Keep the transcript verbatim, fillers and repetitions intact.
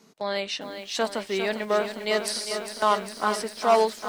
explanation. Just as the universe needs none, as it travels